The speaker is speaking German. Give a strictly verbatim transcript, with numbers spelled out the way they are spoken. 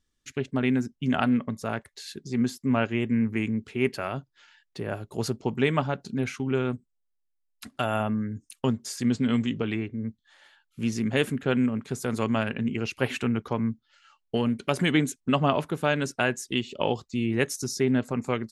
spricht Marlene ihn an und sagt, sie müssten mal reden wegen Peter, der große Probleme hat in der Schule. Ähm, und sie müssen irgendwie überlegen, wie sie ihm helfen können. Und Christian soll mal in ihre Sprechstunde kommen. Und was mir übrigens nochmal aufgefallen ist, als ich auch die letzte Szene von Folge